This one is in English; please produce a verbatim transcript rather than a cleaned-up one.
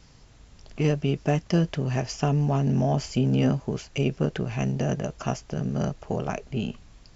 it'll be better to have someone more senior who's able to handle the customer politely